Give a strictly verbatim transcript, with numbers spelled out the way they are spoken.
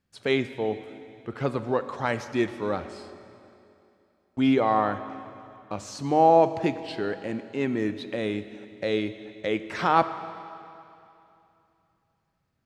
It's faithful because of what Christ did for us. We are a small picture, an image, a, a, a copy